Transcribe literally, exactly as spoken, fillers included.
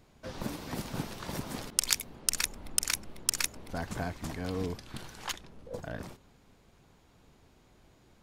Backpack and go. Alright.